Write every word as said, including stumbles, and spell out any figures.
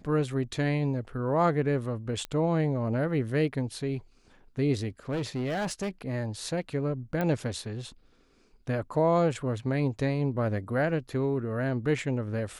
emperors retain the prerogative of bestowing on every vacancy these ecclesiastic and secular benefices. Their cause was maintained by the gratitude or ambition of their